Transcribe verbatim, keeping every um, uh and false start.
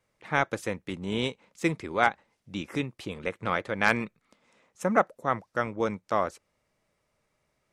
ห้าเปอร์เซ็นต์ ปีนี้ซึ่งถือว่าดีขึ้นเพียงเล็กน้อยเท่านั้นสำหรับความกังวลต่อ